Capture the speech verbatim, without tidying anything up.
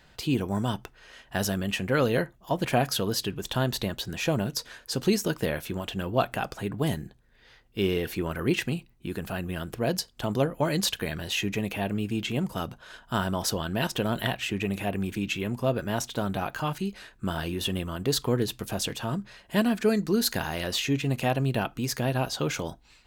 Tea to warm up. As I mentioned earlier, all the tracks are listed with timestamps in the show notes, so please look there if you want to know what got played when. If you want to reach me, you can find me on Threads, Tumblr, or Instagram as Shujin Academy V G M Club. I'm also on Mastodon at Shujin Academy V G M Club at mastodon dot coffee. My username on Discord is Professor Tom, and I've joined Blue Sky as shujin academy dot b sky dot social.